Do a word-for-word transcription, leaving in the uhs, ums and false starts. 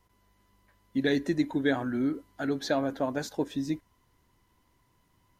Il a été découvert le à l'Observatoire d'astrophysique.